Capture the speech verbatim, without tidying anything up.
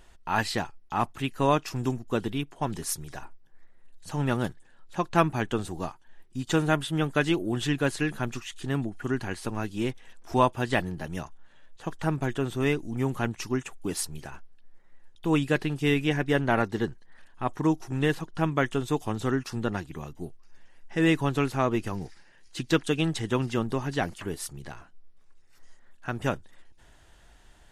아시아, 아프리카와 중동 국가들이 포함됐습니다. 성명은 석탄 발전소가 이천삼십 년까지 온실가스를 감축시키는 목표를 달성하기에 부합하지 않는다며 석탄 발전소의 운용 감축을 촉구했습니다. 또 이 같은 계획에 합의한 나라들은 앞으로 국내 석탄 발전소 건설을 중단하기로 하고 해외 건설 사업의 경우 직접적인 재정 지원도 하지 않기로 했습니다. 한편